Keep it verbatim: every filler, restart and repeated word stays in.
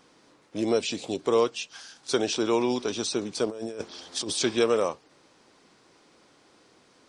Víme všichni proč, ceny šly dolů, takže se víceméně soustředíme na